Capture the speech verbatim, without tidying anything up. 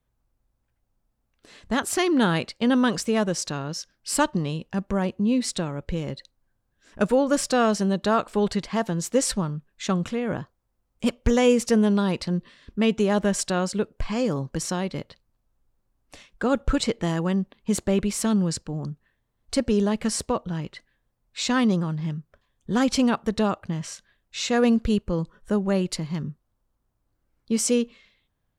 That same night, in amongst the other stars, suddenly a bright new star appeared. Of all the stars in the dark vaulted heavens, this one shone clearer. It blazed in the night and made the other stars look pale beside it. God put it there when his baby son was born, to be like a spotlight, shining on him, lighting up the darkness, showing people the way to him. You see,